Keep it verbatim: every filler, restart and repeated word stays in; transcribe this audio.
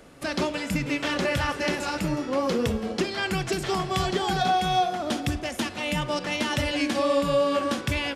Como el sitio y me relates a tu modo. Y en las noches como yo, fuiste esa aquella botella de licor.